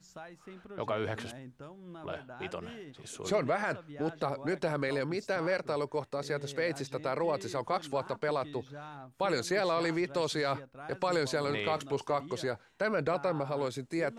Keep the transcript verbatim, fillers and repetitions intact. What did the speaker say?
joka yhdeksäs vitonen. Siis se on vähän, mutta nythän meillä ei ole mitään vertailukohtaa sieltä Sveitsistä tai Ruotsissa. On kaksi vuotta pelattu. Paljon siellä oli vitosia ja paljon siellä on nyt kaksi plus kakkosia. Tämän datan mä haluaisin tietää.